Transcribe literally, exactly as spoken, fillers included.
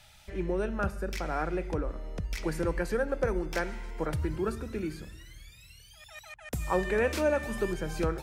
y Model Master para darle color, pues en ocasiones me preguntan por las pinturas que utilizo. Aunque dentro de la customización